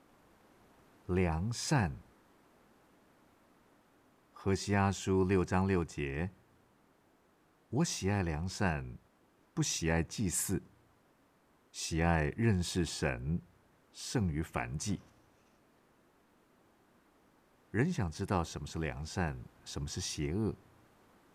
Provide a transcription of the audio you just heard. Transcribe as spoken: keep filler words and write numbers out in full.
良善。何西阿书六章六节，我喜爱良善，不喜爱祭祀，喜爱认识神，胜于燔祭。人想知道什么是良善，什么是邪恶，